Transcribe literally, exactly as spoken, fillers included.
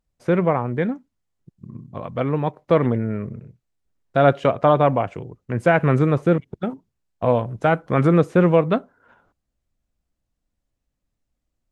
سيرفر عندنا بقى لهم اكتر من ثلاث شهور، ثلاث اربع شهور من ساعه ما نزلنا السيرفر ده. اه، من ساعه ما نزلنا السيرفر ده.